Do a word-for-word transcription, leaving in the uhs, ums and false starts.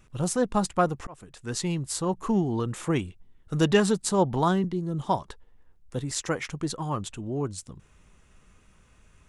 But as they passed by the prophet, they seemed so cool and free, and the desert so blinding and hot, that he stretched up his arms towards them.